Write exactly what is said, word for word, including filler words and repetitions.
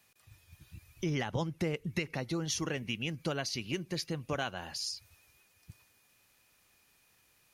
Labonte decayó en su rendimiento las siguientes temporadas.